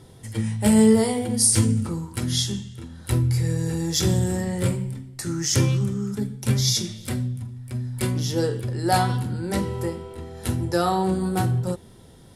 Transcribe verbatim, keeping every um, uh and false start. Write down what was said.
Elle est si gauche que je l'ai toujours cachée. Je la mettais dans ma poche.